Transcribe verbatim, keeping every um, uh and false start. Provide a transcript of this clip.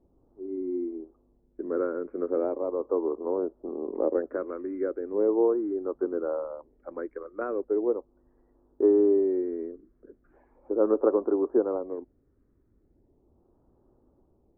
y se, me hará, se nos hará raro a todos, ¿no? Es arrancar la liga de nuevo y no tener a, a Michael al lado, pero bueno, eh, será nuestra contribución a la norma.